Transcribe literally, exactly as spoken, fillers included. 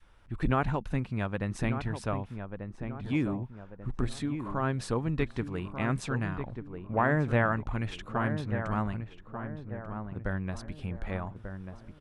You could not help thinking of it and saying to yourself, you, who pursue crime so vindictively, answer now. Why are there unpunished crimes in your dwelling? The Baroness became pale.